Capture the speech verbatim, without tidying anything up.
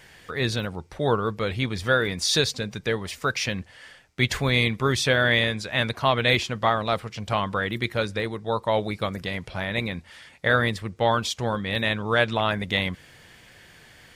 isn't a reporter, but he was very insistent that there was friction between Bruce Arians and the combination of Byron Leftwich and Tom Brady because they would work all week on the game planning, and Arians would barnstorm in and redline the game.